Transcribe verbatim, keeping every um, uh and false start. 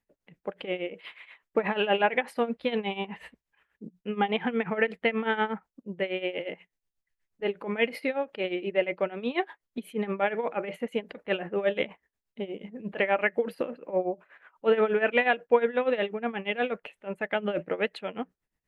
porque pues a la larga son quienes manejan mejor el tema de, del comercio que, y de la economía, y sin embargo a veces siento que les duele eh, entregar recursos o, o devolverle al pueblo de alguna manera lo que están sacando de provecho, ¿no?